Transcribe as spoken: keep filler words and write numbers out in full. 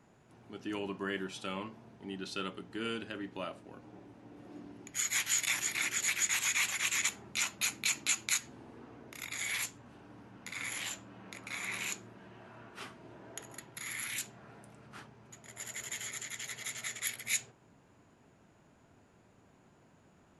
With the old abrader stone, you need to set up a good heavy platform.